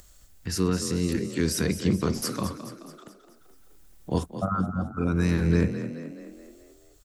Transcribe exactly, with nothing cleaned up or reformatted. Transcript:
へそ出しにじゅうきゅうさい、金髪か。わからなくはねえよね。